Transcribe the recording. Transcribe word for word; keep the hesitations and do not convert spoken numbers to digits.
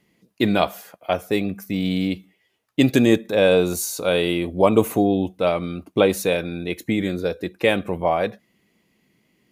enough. I think the internet as a wonderful um, place and experience that it can provide